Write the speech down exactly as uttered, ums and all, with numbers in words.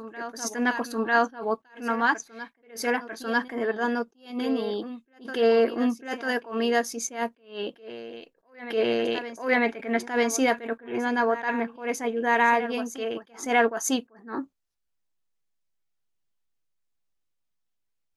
pues están acostumbrados a votar nomás, pero sí a las personas que de verdad no tienen y, y que un plato de comida sí sea que, que que obviamente que no está vencida, pero que lo iban a votar, mejor es ayudar a alguien que, que hacer algo así, pues, ¿no?